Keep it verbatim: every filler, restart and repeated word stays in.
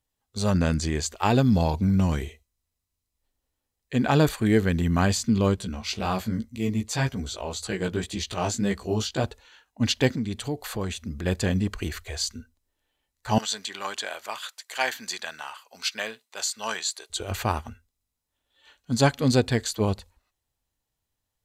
sondern sie ist alle Morgen neu. In aller Frühe, wenn die meisten Leute noch schlafen, gehen die Zeitungsausträger durch die Straßen der Großstadt und stecken die druckfeuchten Blätter in die Briefkästen. Kaum sind die Leute erwacht, greifen sie danach, um schnell das Neueste zu erfahren. Nun sagt unser Textwort: